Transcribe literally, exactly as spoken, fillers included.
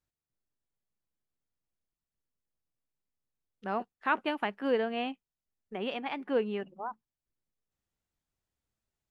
Đúng, khóc chứ không phải cười đâu nghe. Nãy giờ em thấy anh cười nhiều rồi đó.